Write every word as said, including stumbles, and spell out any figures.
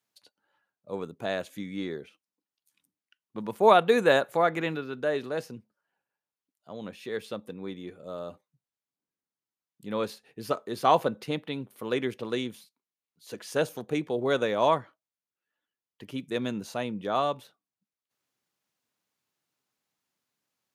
over the past few years. But before I do that, before I get into today's lesson, I want to share something with you. Uh, you know, it's it's it's often tempting for leaders to leave successful people where they are, to keep them in the same jobs.